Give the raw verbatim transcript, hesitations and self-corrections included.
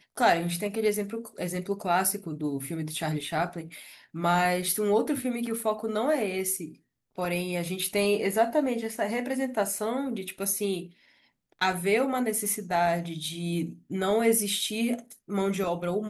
Claro, a gente tem aquele exemplo, exemplo clássico do filme do Charlie Chaplin, mas tem um outro filme que o foco não é esse. Porém, a gente tem exatamente essa representação de, tipo assim, haver uma necessidade de não existir mão de obra